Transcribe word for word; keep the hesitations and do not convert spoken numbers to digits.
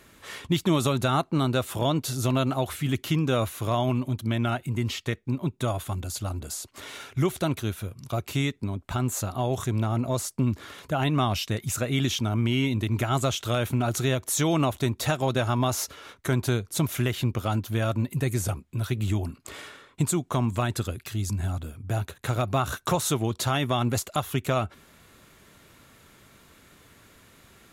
Nicht nur Soldaten an der Front, sondern auch viele Kinder, Frauen und Männer in den Städten und Dörfern des Landes. Luftangriffe, Raketen und Panzer auch im Nahen Osten. Der Einmarsch der israelischen Armee in den Gazastreifen als Reaktion auf den Terror der Hamas könnte zum Flächenbrand werden in der gesamten Region. Hinzu kommen weitere Krisenherde. Bergkarabach, Kosovo, Taiwan, Westafrika.